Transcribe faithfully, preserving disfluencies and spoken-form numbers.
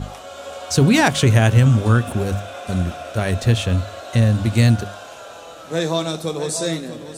So we actually had him work with a dietitian and began to